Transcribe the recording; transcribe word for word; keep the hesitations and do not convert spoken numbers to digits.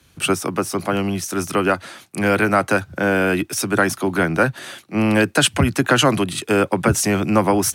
przez obecną panią minister zdrowia Renatę Sobierańską-Grendę. Też polityka rządu obecnie nowa ustawa